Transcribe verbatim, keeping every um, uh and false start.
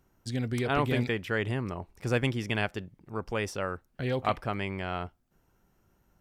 He's going to be up I don't again. think they'd trade him, though, because I think he's going to have to replace our Aoki. upcoming uh,